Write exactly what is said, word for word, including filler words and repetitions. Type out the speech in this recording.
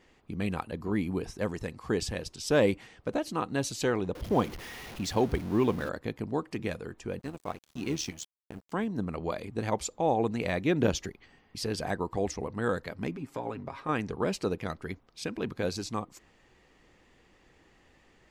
You may not agree with everything Chris has to say, but that's not necessarily the point. He's hoping Rural America can work together to identify key issues and frame them in a way that helps all in the ag industry. He says agricultural America may be falling behind the rest of the country simply because it's not